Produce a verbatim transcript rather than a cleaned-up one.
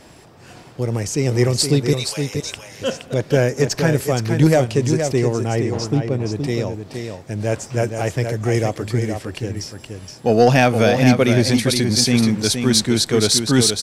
What am I saying? They don't sleep anyway. But uh, it's kind of fun. We do have kids that stay overnight and sleep under the tail, and that's that. I think a great opportunity for kids. Well, we'll have uh, anybody who's interested in seeing the Spruce Goose go to Spruce